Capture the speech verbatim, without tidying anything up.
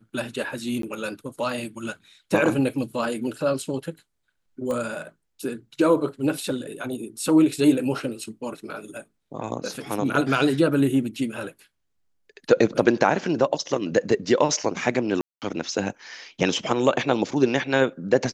بلهجة حزين ولا أنت متضايق ولا تعرف أنك متضايق من خلال صوتك، وتجاوبك بنفس يعني تسوي لك زي الإيموشنال سبورت مع آه سبحان مع, مع الإجابة اللي هي بتجيبها لك. طب أنت عارف إن ده أصلا ده دي أصلا حاجة من البشر نفسها، يعني سبحان الله إحنا المفروض إن إحنا ده